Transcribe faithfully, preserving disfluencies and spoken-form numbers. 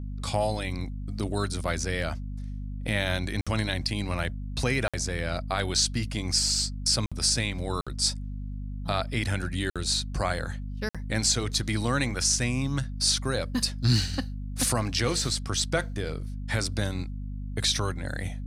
calling the words of Isaiah. And in twenty nineteen, when I played Isaiah, I was speaking s- some of the same words uh, eight hundred years prior. Sure. And so to be learning the same script from Joseph's perspective has been extraordinary.